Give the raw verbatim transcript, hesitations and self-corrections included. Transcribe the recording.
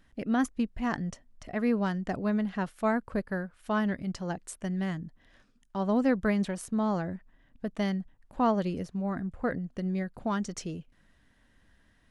It must be patent to everyone that women have far quicker, finer intellects than men, although their brains are smaller, but then quality is more important than mere quantity.